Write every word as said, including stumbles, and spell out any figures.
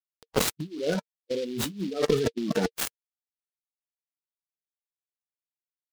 Escriure, televisió i altres activitats.